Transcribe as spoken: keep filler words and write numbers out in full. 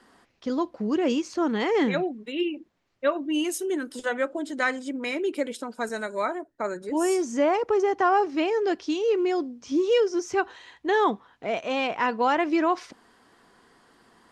Que loucura isso, né? Eu vi, eu vi isso, menino. Tu já viu a quantidade de meme que eles estão fazendo agora por causa disso? Pois é, pois é, tava vendo aqui, meu Deus do céu. Não, é, é, agora virou